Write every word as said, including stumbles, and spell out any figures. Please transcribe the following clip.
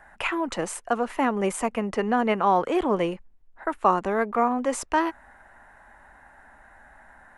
Countess of a family second to none in all Italy, her father a grand espa.